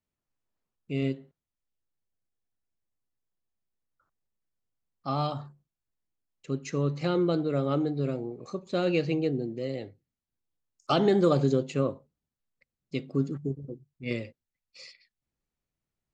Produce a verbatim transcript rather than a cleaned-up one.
예, 아, 좋죠. 태안반도랑 안면도랑 흡사하게 생겼는데, 안면도가 더 좋죠. 이제 구, 구- 예.